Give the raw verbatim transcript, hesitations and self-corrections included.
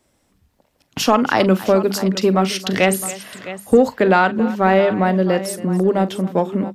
schon eine Folge zum Thema Stress hochgeladen, weil meine letzten Monate und Wochen